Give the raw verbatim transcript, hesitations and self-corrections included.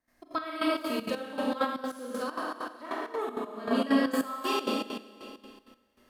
पानीको फिल्टरको वाटर शुल्क राम्रो ढङ्गमा मिलाउन सके नि।